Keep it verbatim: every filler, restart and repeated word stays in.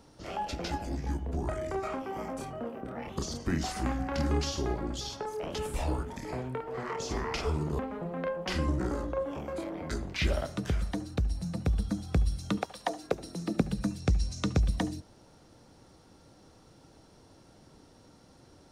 tickle your brain. A space for your dear souls to party. So turn up, tune in, and jack.